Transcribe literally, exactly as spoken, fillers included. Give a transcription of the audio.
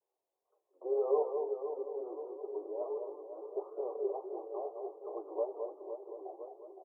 Dès lors, les deux se regardent, aucun enseignant ne rejoint